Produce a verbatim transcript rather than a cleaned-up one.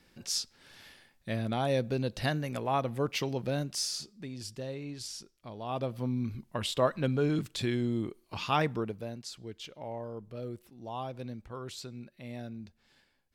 And I have been attending a lot of virtual events these days. A lot of them are starting to move to hybrid events, which are both live and in person, and